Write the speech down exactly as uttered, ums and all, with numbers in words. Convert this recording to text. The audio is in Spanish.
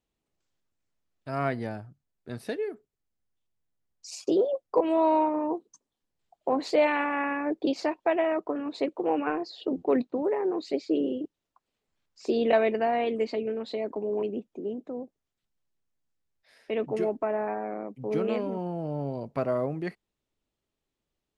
Ah, ya. ¿En serio? Sí, como, o sea, quizás para conocer como más su cultura, no sé si, si la verdad el desayuno sea como muy distinto, pero Yo, como para yo poder, no, para un viaje